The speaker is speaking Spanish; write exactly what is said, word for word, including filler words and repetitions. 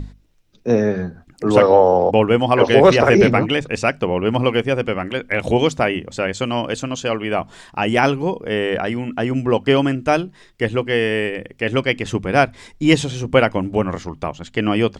Eh, luego, o sea, volvemos a lo que decía C P Pangles. ¿No? Exacto, volvemos a lo que decía C P Pangles. El juego está ahí, o sea, eso no, eso no se ha olvidado. Hay algo, eh, hay un, hay un bloqueo mental que es lo que, que es lo que hay que superar. Y eso se supera con buenos resultados. Es que no hay otra.